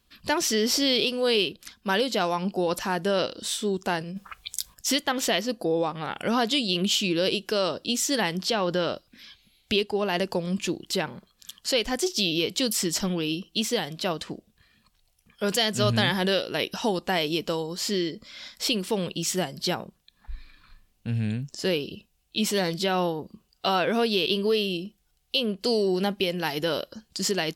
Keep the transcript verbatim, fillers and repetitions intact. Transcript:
当时是因为马六甲王国他的苏丹其实当时还是国王啊，然后他就迎娶了一个伊斯兰教的别国来的公主，这样，所以他自己也就此成为伊斯兰教徒。然后在那之后、嗯、当然他的 like, 后代也都是信奉伊斯兰教。嗯哼，所以伊斯兰教呃，然后也因为印度那边来的就是来